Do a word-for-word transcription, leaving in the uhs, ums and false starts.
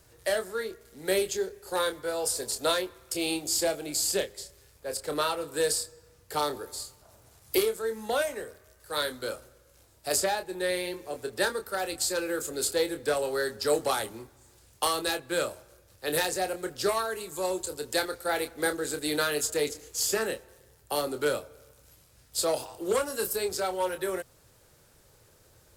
Every major crime bill since nineteen seventy-six that's come out of this Congress, every minor crime bill has had the name of the Democratic senator from the state of Delaware, Joe Biden, on that bill, and has had a majority votes of the Democratic members of the United States Senate on the bill. So one of the things I want to do...